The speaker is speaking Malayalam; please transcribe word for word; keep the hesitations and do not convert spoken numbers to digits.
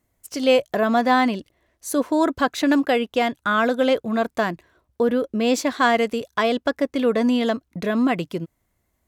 റ്റിലെ റമദാനിൽ സുഹൂർ ഭക്ഷണം കഴിക്കാൻ ആളുകളെ ഉണർത്താൻ ഒരു മേശഹാരതി അയൽപക്കത്തിലുടനീളം ഡ്രം അടിക്കുന്നു.